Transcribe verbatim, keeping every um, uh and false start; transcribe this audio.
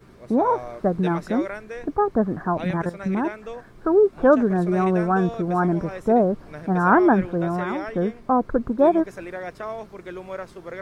O yes, said Malcolm, but that doesn't help matters much, for we children are the only ones who want him to stay, and our monthly allowances, all put together,